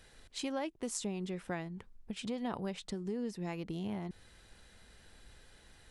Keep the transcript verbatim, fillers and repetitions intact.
She liked the stranger friend, but she did not wish to lose Raggedy Ann.